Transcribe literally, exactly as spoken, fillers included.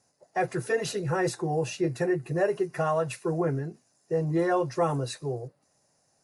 After finishing high school, she attended Connecticut College for Women, then Yale Drama School.